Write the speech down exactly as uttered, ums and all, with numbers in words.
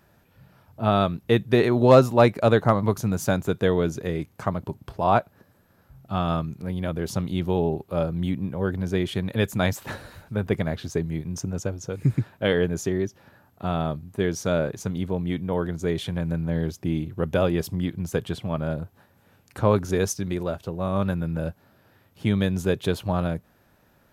Um, it it was like other comic books in the sense that there was a comic book plot. Um, you know, there's some evil uh, mutant organization, and it's nice that they can actually say mutants in this episode or in this series. Um, there's uh, some evil mutant organization, and then there's the rebellious mutants that just want to coexist and be left alone, and then the humans that just want to